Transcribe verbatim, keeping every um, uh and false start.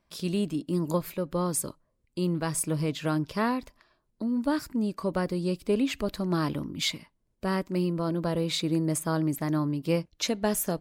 کلیدی این قفل و باز و این وصل و هجران کرد، اون وقت نیک و بد و یک دلیش با تو معلوم میشه. بعد مهین بانو برای شیرین مثال میزنه و میگه چه بسا